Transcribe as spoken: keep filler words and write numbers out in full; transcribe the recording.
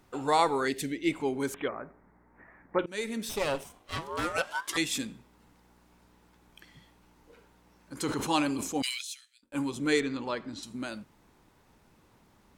robbery to be equal with God, but made himself a nation, and took upon him the form of a servant, and was made in the likeness of men.